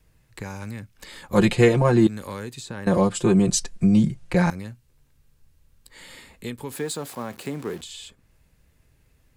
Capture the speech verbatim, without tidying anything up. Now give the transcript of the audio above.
gange, og det kameralignende øjedesign er opstået mindst ni gange. En professor fra Cambridge